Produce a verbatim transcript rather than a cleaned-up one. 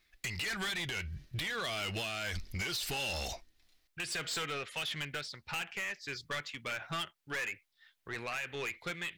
And get ready to D I Y this fall. This episode of the Flushing and Dustin podcast is brought to you by Hunt Ready. Reliable equipment